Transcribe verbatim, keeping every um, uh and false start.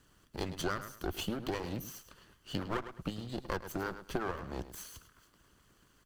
In just a few days, he would be at the pyramids.